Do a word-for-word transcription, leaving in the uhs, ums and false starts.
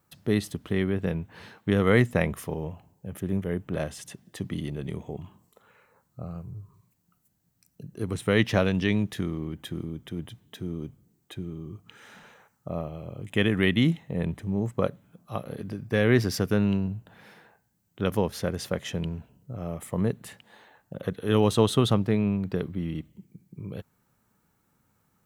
space to play with, and we are very thankful and feeling very blessed to be in the new home. Um, it, it was very challenging to to to to to uh, get it ready and to move, but uh, th- there is a certain level of satisfaction uh, from it. It, it was also something that we